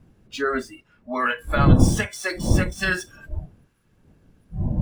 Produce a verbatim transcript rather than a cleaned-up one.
Jersey, where it found six six sixes